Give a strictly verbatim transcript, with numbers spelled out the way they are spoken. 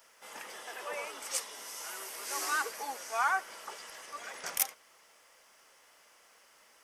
Kom maar, opa.